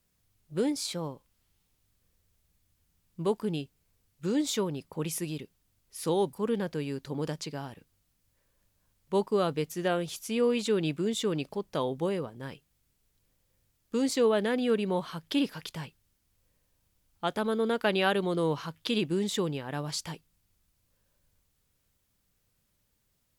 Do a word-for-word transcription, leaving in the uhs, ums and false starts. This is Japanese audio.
文章。僕に文章に凝りすぎる、そう凝るなという友達がある。僕は別段必要以上に文章に凝った覚えはない。文章は何よりもはっきり書きたい。頭の中にあるものをはっきり文章に表したい。